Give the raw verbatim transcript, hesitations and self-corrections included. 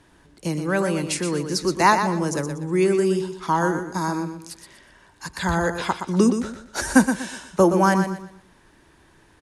And really and truly, this was that one was a really hard um, a card hard loop, but one